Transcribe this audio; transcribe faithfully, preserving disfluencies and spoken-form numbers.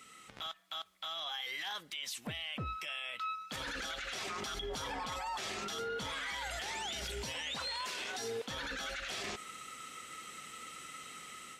Oh, oh, oh, I love this record. Oh, oh, oh, oh, oh, oh, I love this record.